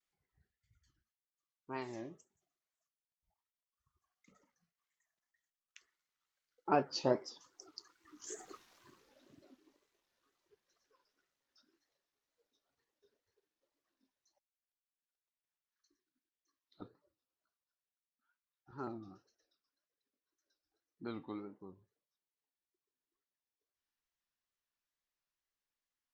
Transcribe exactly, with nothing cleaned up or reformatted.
है, है। अच्छा अच्छा। हाँ, बिल्कुल बिल्कुल।